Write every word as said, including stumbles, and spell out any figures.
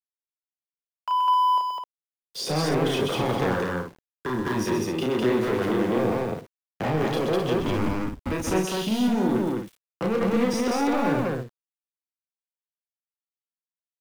Sorry, Mister Carter. I'm busy getting ready for the new role. I already told you. It's like huge. I'm a big star.